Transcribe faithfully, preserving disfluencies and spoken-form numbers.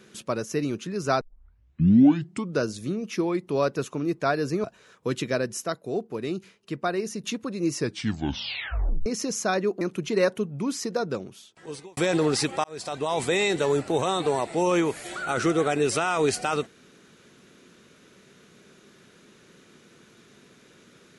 para serem utilizados oito das vinte e oito hortas comunitárias em Ortigara destacou, porém, que para esse tipo de iniciativas é necessário o aumento direto dos cidadãos. Os governos municipal e estadual vendam, empurrando um apoio, ajudem a organizar o Estado.